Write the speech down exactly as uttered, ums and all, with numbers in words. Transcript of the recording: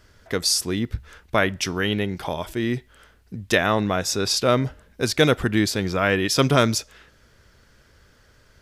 of sleep by draining coffee down my system is going to produce anxiety. Sometimes